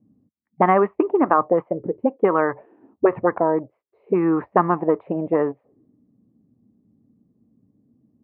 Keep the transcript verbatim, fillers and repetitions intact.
And I was thinking about this in particular with regards to some of the changes